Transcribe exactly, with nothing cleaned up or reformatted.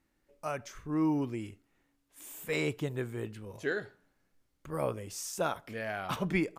a truly fake individual. Sure. Bro, they suck. Yeah. I'll be